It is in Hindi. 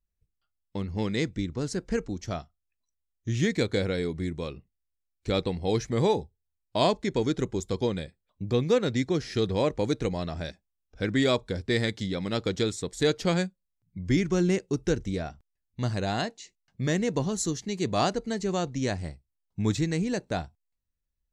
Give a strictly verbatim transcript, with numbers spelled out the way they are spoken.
उन्होंने बीरबल से फिर पूछा, ये क्या कह रहे हो बीरबल? क्या तुम होश में हो? आपकी पवित्र पुस्तकों ने गंगा नदी को शुद्ध और पवित्र माना है, फिर भी आप कहते हैं कि यमुना का जल सबसे अच्छा है। बीरबल ने उत्तर दिया, महाराज, मैंने बहुत सोचने के बाद अपना जवाब दिया है। मुझे नहीं लगता